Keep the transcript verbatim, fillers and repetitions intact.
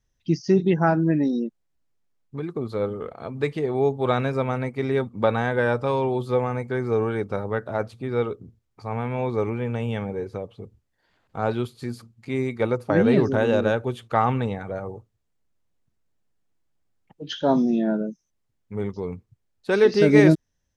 किसी भी हाल में नहीं है। बिल्कुल सर, अब देखिए वो पुराने जमाने के लिए बनाया गया था और उस जमाने के लिए जरूरी था, बट आज की जर, समय में वो जरूरी नहीं है मेरे हिसाब से। आज उस चीज की गलत फायदा नहीं ही है उठाया जा रहा जरूरी। है, कुछ काम नहीं आ रहा है वो। कुछ काम नहीं आ रहा। बिल्कुल। चलिए इस ठीक है।